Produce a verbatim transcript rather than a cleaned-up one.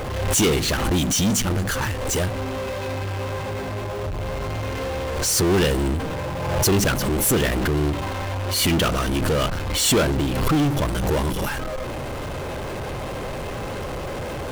鉴赏力极强的砍匠。俗人总想从自然中寻找到一个绚丽辉煌的光环，